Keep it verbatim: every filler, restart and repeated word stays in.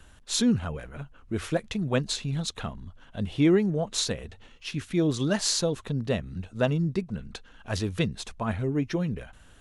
Soon, however, reflecting whence he has come, and hearing what's said, she feels less self-condemned than indignant, as evinced by her rejoinder.